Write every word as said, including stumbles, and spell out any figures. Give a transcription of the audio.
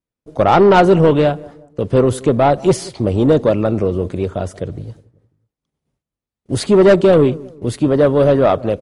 कुरान नाजिल हो गया तो फिर उसके बाद इस महीने को अल्लाह ने रोजों के लिए खास कर दिया। उसकी वजह क्या हुई? उसकी वजह वो है जो आपने